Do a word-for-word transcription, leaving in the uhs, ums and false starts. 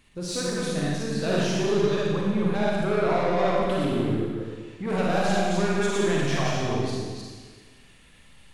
The circumstances, as you will admit when you have heard all our peculiar. You have asked me where Mister Renshaw is.